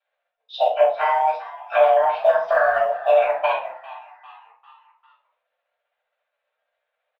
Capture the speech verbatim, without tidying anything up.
hypnotized, an emotional song in her bedroom.